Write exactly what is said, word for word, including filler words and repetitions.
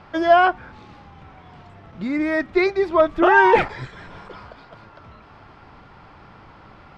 Yeah. You didn't think this one through.